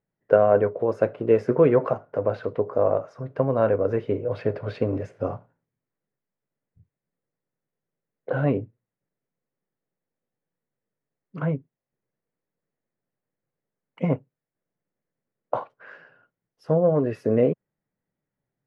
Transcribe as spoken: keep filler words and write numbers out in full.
た旅行先ですごい良かった場所とか、そういったものあればぜひ教えて欲しいんですが。はい。はい。ええ。あ、そうですね。